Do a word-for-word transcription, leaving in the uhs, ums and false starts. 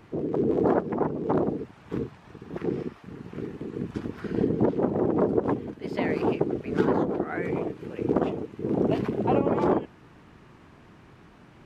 This area here would be nice for drone footage. But I don't know.